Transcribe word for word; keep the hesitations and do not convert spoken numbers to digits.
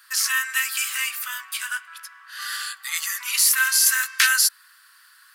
زندگی حیفم کرد دیگه نیست دست دست